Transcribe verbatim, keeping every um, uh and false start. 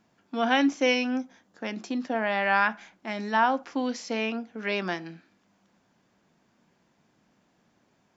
Mohan Singh, Quentin Pereira, and Lau Poo Seng Raymond.